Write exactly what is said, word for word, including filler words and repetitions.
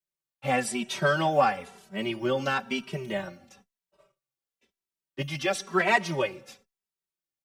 has eternal life, and he will not be condemned. Did you just graduate?